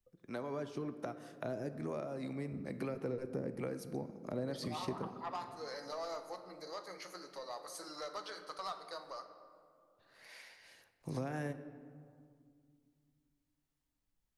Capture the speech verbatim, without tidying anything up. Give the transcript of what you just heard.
انما بقى الشغل بتاع اجله يومين، اجله ثلاثه، اجله اسبوع، الاقي نفسي في الشتاء. هبعت اللي هو فوت من دلوقتي ونشوف اللي طالع، بس البادجت انت طالع بكام بقى؟ والله